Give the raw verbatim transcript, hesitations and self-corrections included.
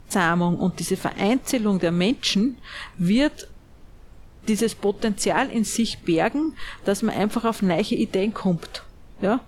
Vereinsamung und diese Vereinzelung der Menschen wird dieses Potenzial in sich bergen, dass man einfach auf neue Ideen kommt. Ja?